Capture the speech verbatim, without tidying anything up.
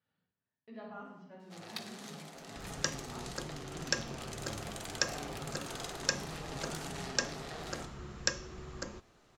In der Basisversion.